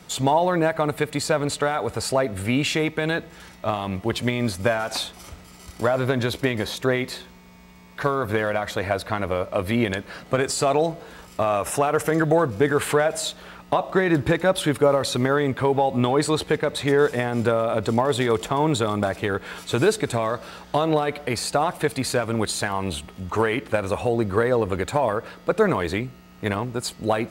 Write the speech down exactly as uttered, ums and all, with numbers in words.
Smaller neck on a fifty-seven Strat with a slight V shape in it, um, which means that rather than just being a straight curve there, it actually has kind of a, a V in it. But it's subtle, uh, flatter fingerboard, bigger frets. Upgraded pickups, we've got our Sumerian Cobalt noiseless pickups here and uh, a DiMarzio tone zone back here. So this guitar, unlike a stock fifty-seven, which sounds great, that is a holy grail of a guitar, but they're noisy, you know, that's light.